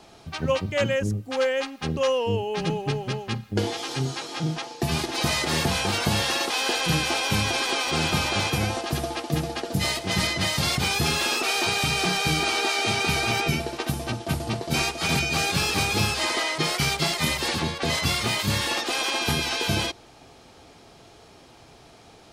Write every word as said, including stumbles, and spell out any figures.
lo que les cuento.